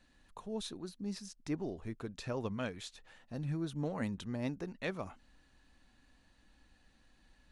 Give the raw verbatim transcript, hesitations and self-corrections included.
Of course, it was Missus Dibble who could tell the most, and who was more in demand than ever.